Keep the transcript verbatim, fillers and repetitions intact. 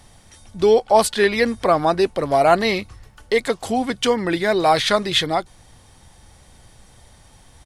दो ਆਸਟ੍ਰੇਲੀਅਨ ਭਰਾਵਾਂ ਦੇ ਪਰਿਵਾਰਾਂ ਨੇ ਇੱਕ ਖੂਹ ਵਿੱਚੋਂ ਮਿਲੀਆਂ ਲਾਸ਼ਾਂ ਦੀ ਸ਼ਨਾਖਤ